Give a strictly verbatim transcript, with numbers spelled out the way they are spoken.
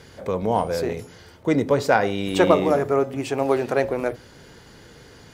promuoverli. Sì. Quindi poi sai... C'è qualcuno che però dice non voglio entrare in quel mercato.